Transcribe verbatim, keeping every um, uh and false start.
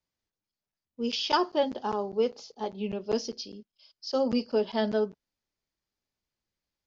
We sharpened our wits at university so we could handle